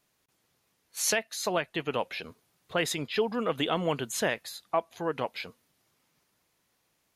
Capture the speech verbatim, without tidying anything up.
Sex-selective adoption: placing children of the unwanted sex up for adoption.